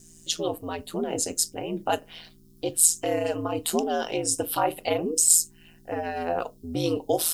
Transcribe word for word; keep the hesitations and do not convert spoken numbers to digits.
Of Mytuna is explained, but it's uh, Mytuna is the five M's, uh, being off